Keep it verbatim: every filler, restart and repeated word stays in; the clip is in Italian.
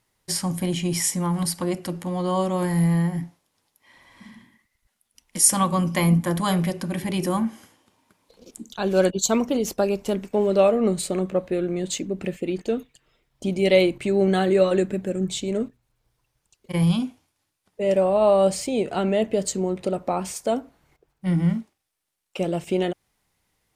Sono felicissima, uno spaghetto al pomodoro e, e sono contenta. Tu hai un piatto preferito? Allora, diciamo che gli spaghetti al pomodoro non sono proprio il mio cibo preferito. Ti direi più un aglio, olio e peperoncino. Ok. Però sì, a me piace molto la pasta, Mhm. che alla fine